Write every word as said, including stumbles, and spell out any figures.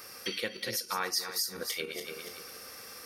He kept his eyes fixed on the table.